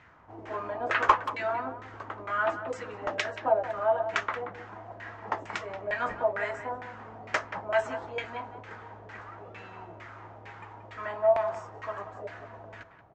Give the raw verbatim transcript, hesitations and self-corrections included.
con menos corrupción, más posibilidades para toda la gente, este, menos pobreza, más higiene y menos corrupción.